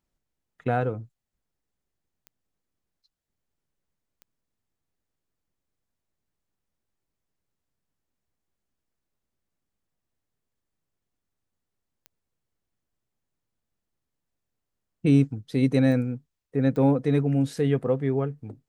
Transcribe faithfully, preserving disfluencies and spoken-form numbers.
Claro, y sí, tienen, tiene todo, tiene como un sello propio igual.